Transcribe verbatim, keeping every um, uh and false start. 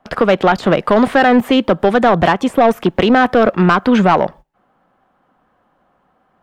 V tlačovej konferencii to povedal bratislavský primátor Matúš Valo.